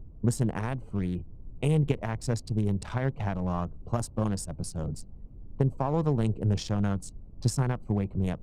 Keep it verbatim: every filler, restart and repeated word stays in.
listen ad-free, and get access to the entire catalog plus bonus episodes, then follow the link in the show notes to sign up for Wake Me Up